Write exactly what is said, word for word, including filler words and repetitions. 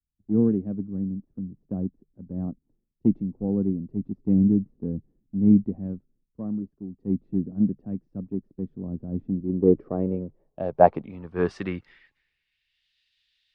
We already have agreements from the states about teaching quality and teacher standards, the need to have primary school teachers undertake subject specialisations in their training uh, back at university.